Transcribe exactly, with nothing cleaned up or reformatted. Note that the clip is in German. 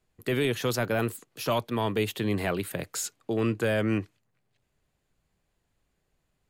dann würde ich schon sagen, dann starten wir am besten in Halifax. Und ähm,